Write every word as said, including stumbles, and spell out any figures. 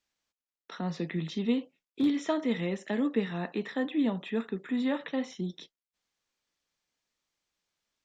Prince cultivé, il s'intéresse à l'opéra et traduit en turc plusieurs classiques.